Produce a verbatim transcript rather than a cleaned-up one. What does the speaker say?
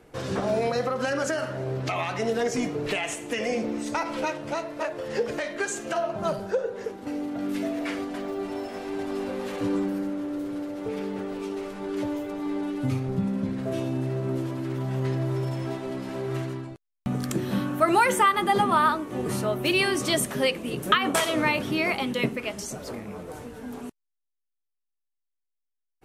Kung may problema, sir, tawagin niyo lang si Destiny. May gusto. For more Sana Dalawa ang Puso videos, just click the I button right here and don't forget to subscribe.